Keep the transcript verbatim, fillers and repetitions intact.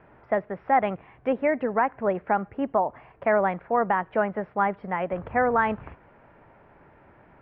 says the setting to hear directly from people. Caroline Forbach joins us live tonight. And Caroline,